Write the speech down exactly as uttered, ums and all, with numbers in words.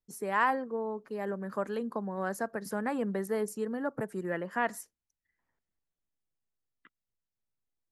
hice algo que a lo mejor le incomodó a esa persona y en vez de decírmelo, prefirió alejarse.